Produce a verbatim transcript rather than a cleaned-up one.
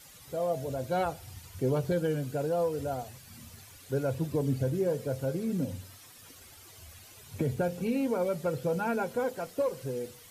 estaba por acá, que va a ser el encargado de la, de la subcomisaría de Casarino, que está aquí, va a haber personal acá, catorce